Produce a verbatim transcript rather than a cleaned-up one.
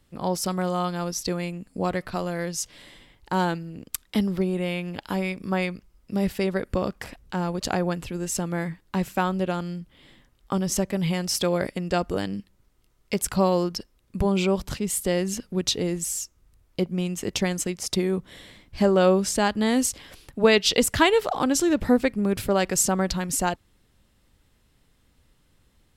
All summer long, I was doing watercolors um, and reading. I my my favorite book, uh, which I went through this summer, I found it on on a secondhand store in Dublin. It's called Bonjour Tristesse, which is, it means, it translates to Hello Sadness, which is kind of honestly the perfect mood for like a summertime sad.